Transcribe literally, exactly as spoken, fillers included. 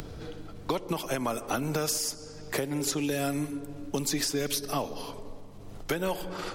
Gott noch einmal anders kennenzulernen und sich selbst auch. Wenn auch